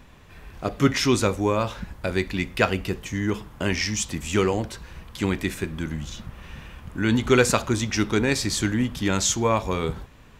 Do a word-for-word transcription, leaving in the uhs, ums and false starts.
a peu de choses à voir avec les caricatures injustes et violentes qui ont été faites de lui. Le Nicolas Sarkozy que je connais, c'est celui qui un soir euh,